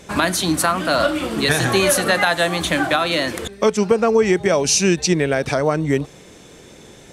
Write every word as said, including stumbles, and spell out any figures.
蛮紧张的，也是第一次在大家面前表演。而主办单位也表示，近年来台湾原